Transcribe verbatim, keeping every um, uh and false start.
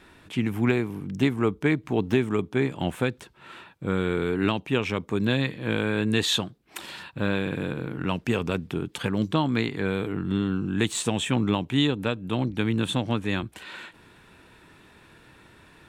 qu'il voulait développer pour développer en fait euh, l'empire japonais euh, naissant. Euh, l'empire date de très longtemps, mais euh, l'extension de l'empire date donc de mille neuf cent trente et un.